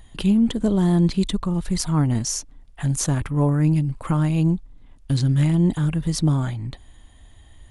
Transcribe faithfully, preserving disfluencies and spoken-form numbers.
Came to the land, he took off his harness, and sat roaring and crying as a man out of his mind.